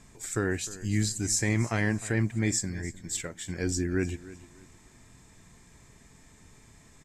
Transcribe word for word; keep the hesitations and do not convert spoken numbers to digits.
First, use the same iron-framed masonry construction as the original.